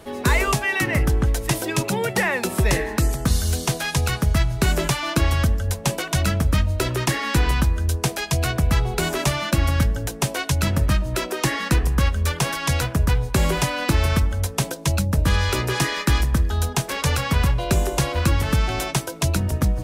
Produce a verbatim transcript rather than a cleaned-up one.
Are you feeling it? Since you move dancing.